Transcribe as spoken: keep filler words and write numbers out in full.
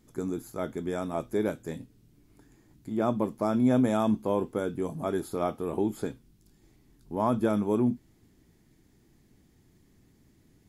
उसके अंदर इस तरह के बयान आते रहते हैं कि यहाँ बरतानिया में आम तौर पर जो हमारे स्लॉटर हाउस हैं वहाँ जानवरों